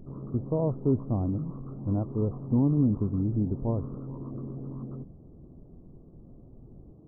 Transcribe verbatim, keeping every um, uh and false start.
He saw Sir Simon, and after a stormy interview he departed.